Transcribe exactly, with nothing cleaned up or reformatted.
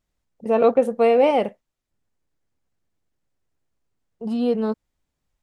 Es algo que se puede ver. Y no.